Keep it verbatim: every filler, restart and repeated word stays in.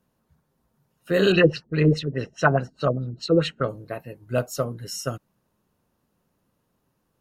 Fill this place with a sad sound so strong that it blots out the sun.